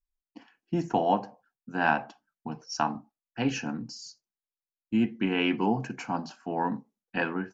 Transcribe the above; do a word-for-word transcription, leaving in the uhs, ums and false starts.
He thought that with some patience he'd be able to transform everything.